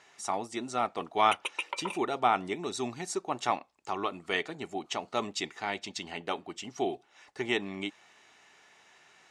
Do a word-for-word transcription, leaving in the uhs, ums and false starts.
sáu diễn ra tuần qua, Chính phủ đã bàn những nội dung hết sức quan trọng, thảo luận về các nhiệm vụ trọng tâm triển khai chương trình hành động của Chính phủ, thực hiện nghị